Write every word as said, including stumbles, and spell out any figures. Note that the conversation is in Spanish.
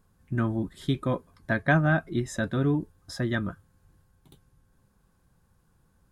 Nobuhiko Takada y Satoru Sayama.